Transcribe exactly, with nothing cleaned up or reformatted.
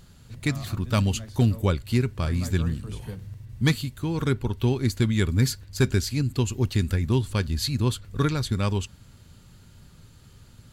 que disfrutamos con cualquier país del mundo. México reportó este viernes setecientos ochenta y dos fallecidos relacionados